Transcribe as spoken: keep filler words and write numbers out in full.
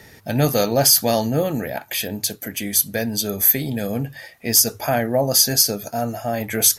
Another less well-known reaction to produce benzophenone is the pyrolysis of anhydrous